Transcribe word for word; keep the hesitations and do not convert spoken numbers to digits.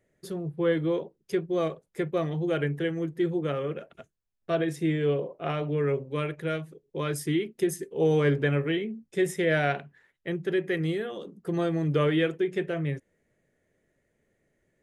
Es un juego que, poda- que podamos jugar entre multijugador a- parecido a World of Warcraft o así, que es- o Elden Ring, que sea entretenido, como de mundo abierto y que también